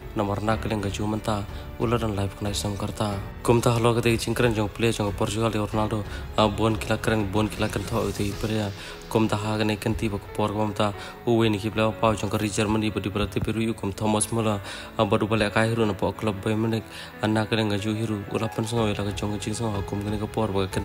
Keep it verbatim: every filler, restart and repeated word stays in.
namarna keling gaju menta ularan live connection karta kumta halo kate chingkran jong play jong Portugal Ronaldo bon kila kran bon kila kan tho ite player kumta ha gane kanti bak por kumta uwe ni kibla pau jong kari Germany bodi berarti peru kum Thomas Muller baru balik kai hiru na po club Bayern Munich anna keling gaju hiru ulapan sango ila jong jing sango kum gane ka por bak